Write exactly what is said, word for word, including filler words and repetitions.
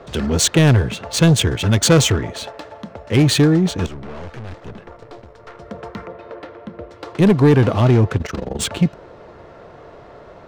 And with scanners, sensors, and accessories, A-Series is well connected. Integrated audio controls keep